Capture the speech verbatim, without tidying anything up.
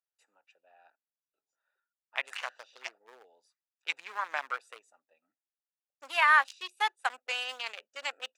too much of that. I just got the three rules. If you remember, say something. Yeah, she said something and it didn't make